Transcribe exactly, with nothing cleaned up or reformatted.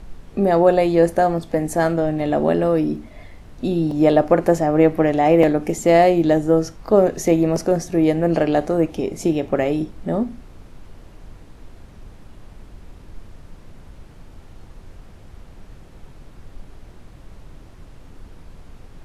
Mi abuela y yo estábamos pensando en el abuelo y, y a la puerta se abrió por el aire o lo que sea y las dos co- seguimos construyendo el relato de que sigue por ahí, ¿no?